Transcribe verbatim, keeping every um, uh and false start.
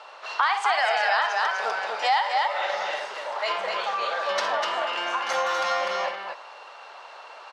I say that was rap. Yeah? Yeah?